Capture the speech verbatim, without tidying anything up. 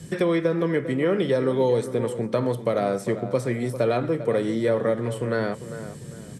Te voy dando mi opinión y ya luego este, nos juntamos para si ocupas seguir instalando y por ahí ahorrarnos una,